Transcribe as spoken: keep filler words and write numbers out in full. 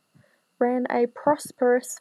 ran a prosperous